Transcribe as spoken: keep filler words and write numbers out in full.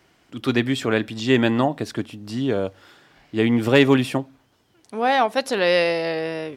tout au début sur l'L P G et maintenant, qu'est-ce que tu te dis ? Il euh, y a une vraie évolution ? Ouais, en fait, les...